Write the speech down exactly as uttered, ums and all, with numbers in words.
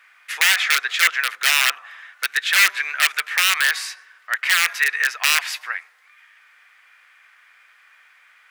flesh are the children of God, but the children of the promise are counted as offspring.